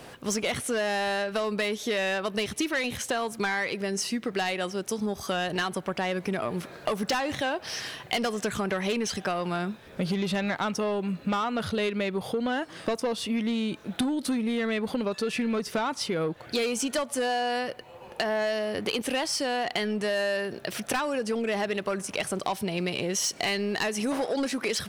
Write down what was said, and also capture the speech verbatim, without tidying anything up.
was ik echt uh, wel een beetje wat negatiever ingesteld. Maar ik ben super blij dat we toch nog uh, een aantal partijen hebben kunnen overtuigen. En dat het er gewoon doorheen is gekomen. Want jullie zijn er een aantal maanden geleden mee begonnen. Wat was jullie doel toen jullie ermee begonnen? Wat was jullie motivatie ook? Ja, je ziet dat... Uh, Uh, de interesse en de vertrouwen dat jongeren hebben in de politiek echt aan het afnemen is. En uit heel veel onderzoeken is